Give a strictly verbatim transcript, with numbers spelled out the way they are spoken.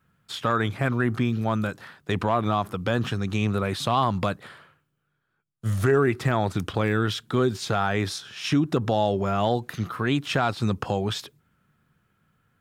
starting Henry being one that they brought in off the bench in the game that I saw him, but very talented players, good size, shoot the ball well, can create shots in the post.